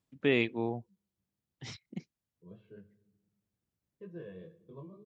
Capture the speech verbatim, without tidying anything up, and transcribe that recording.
Pegou. Poxa. Quer dizer, pelo menos